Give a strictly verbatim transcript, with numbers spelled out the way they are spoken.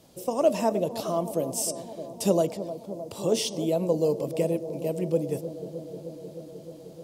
The thought of having a conference to like push the envelope of get it, get everybody to